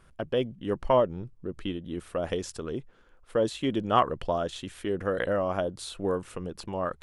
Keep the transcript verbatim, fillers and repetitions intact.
"I beg your pardon," repeated Euphra hastily, for as Hugh did not reply, she feared her arrow had swerved from its mark.